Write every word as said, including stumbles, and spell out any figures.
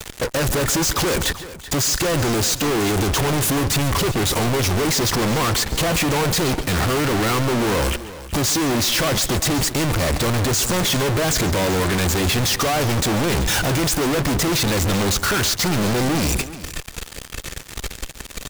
F X's Clipped. The scandalous story of the twenty fourteen Clippers owner's racist remarks captured on tape and heard around the world. The series charts the tape's impact on a dysfunctional basketball organization striving to win against their reputation as the most cursed team in the league.